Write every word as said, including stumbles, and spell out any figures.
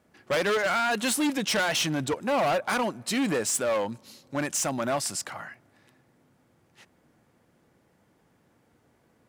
right? Or uh, just leave the trash in the door. No, I, I don't do this, though, when it's someone else's car.